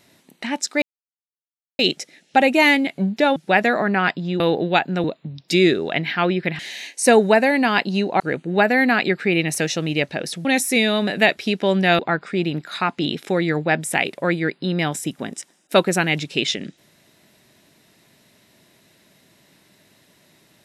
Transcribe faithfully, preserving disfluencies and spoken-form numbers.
That's great. But again, don't whether or not you know what in the do and how you can. So whether or not you are group, whether or not you're creating a social media post, don't assume that people know are creating copy for your website or your email sequence. Focus on education.